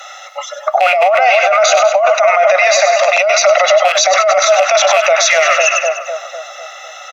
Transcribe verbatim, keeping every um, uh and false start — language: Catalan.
Col·labora i dona suport en matèries sectorials al responsable d'assumptes contenciosos.